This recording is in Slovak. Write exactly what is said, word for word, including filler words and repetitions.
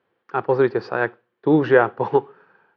A pozrite sa, jak túžia po